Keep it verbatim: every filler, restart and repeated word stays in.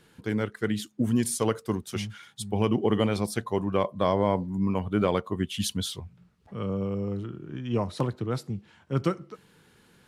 kontejner query uvnitř selektoru, což z pohledu organizace kódu dá, dává mnohdy daleko větší smysl. Uh, jo, selektoru, jasný. To, to...